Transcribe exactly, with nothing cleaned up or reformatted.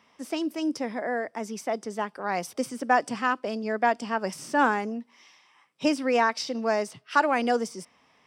The same thing to her as he said to Zacharias. This is about to happen. You're about to have a son. His reaction was, how do I know this is?